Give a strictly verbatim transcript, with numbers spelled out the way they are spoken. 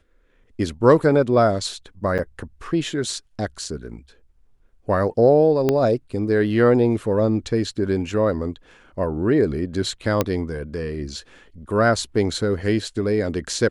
is broken at last by a capricious accident. While all alike in their yearning for untasted enjoyment are really discounting their days, grasping so hastily and accepting